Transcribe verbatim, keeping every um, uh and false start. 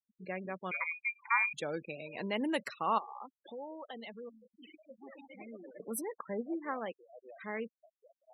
ganged up on joking. And then in the car, Paul and everyone, wasn't it crazy how like Harry